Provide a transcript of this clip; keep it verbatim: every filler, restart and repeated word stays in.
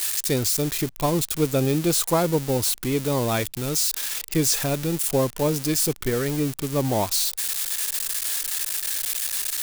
instant he pounced with an indescribable speed and lightness, his head and forepaws disappearing into the moss.